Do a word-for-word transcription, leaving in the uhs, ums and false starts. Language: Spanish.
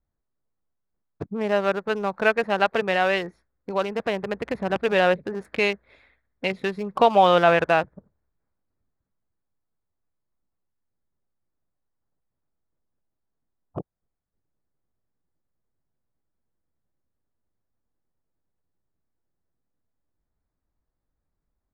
Mira, Eduardo, pues no creo que sea la primera vez. Igual independientemente que sea la primera vez, pues es que eso es incómodo, la verdad.